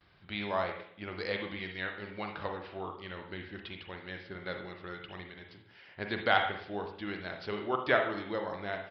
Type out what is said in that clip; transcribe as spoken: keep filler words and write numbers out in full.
be like, you know, the egg would be in there in one color for, you know, maybe fifteen, twenty minutes, and another one for another twenty minutes, and, and then back and forth doing that. So it worked out really well on that.